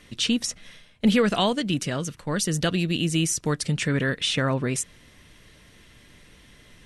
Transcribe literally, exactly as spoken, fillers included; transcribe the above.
the Chiefs. And here with all the details, of course, is W B E Z sports contributor Cheryl Race.